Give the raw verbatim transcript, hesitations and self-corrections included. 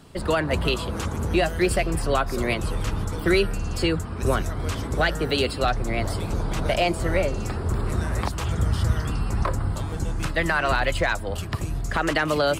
Just go on vacation. You have three seconds to lock in your answer. Three, two, one. Like the video to lock in your answer. The answer is... they're not allowed to travel. Comment down below if